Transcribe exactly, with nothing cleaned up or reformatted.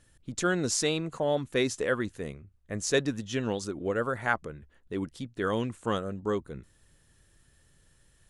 He turned the same calm face to everything and said to the generals that whatever happened, they would keep their own front unbroken.